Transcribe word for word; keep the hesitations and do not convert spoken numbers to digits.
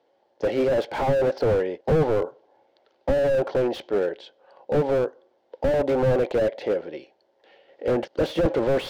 that he has power and authority over all unclean spirits, over all demonic activity. And let's jump to verse